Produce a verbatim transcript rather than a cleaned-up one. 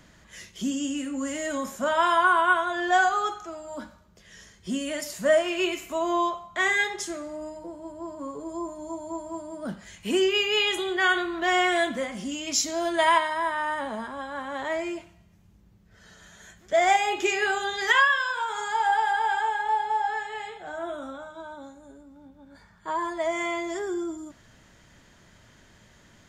He will follow through. He is faithful and true. He's not a man that he should lie. Thank you, Lord. Oh, hallelujah.